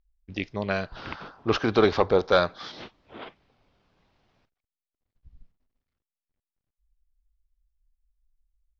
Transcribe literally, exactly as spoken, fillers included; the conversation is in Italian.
Dick non è lo scrittore che fa per te.